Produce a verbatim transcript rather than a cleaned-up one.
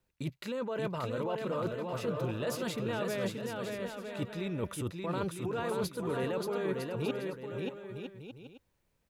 इतलें बरें भांगर वापरत अशें धुल्लेंच नाशिल्लें हावें. कितली नकसूदपणान पुराय वस्त घडयल्या पळय न्ही.